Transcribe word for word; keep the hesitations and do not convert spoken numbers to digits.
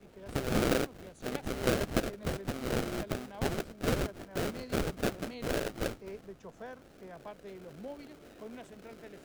chofer, eh, aparte de los móviles, con una central telefónica.